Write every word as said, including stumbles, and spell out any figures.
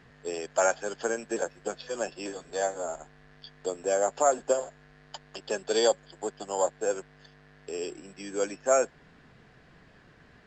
eh, para hacer frente a la situación allí donde haga, donde haga falta. Esta entrega, por supuesto, no va a ser eh, individualizada,